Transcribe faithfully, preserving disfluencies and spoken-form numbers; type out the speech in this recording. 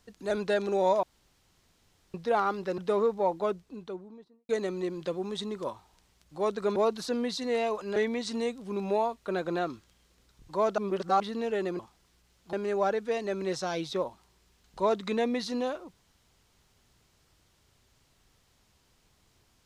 nem dem no dram den do bo god to bu mission ke nem nem to bu mission ko god gam god sem mission e no mission e bunu mo kana kanam god am bir da mission re nem nem ne ware pe nem ne sa iso god gina mission